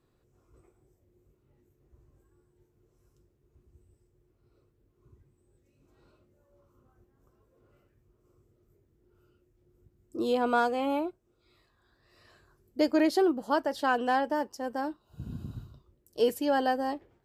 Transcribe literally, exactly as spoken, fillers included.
ये हम आ गए हैं। डेकोरेशन बहुत शानदार था, अच्छा था, एसी वाला था।